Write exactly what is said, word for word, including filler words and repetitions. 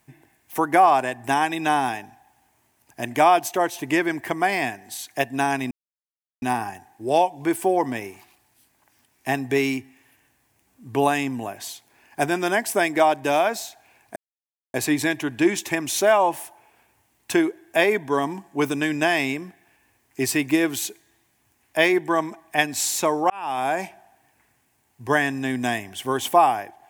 for God at ninety-nine. And God starts to give him commands at ninety-nine. Walk before me and be blameless. And then the next thing God does, as he's introduced himself to Abram with a new name, is he gives Abram and Sarai brand new names. Verse five.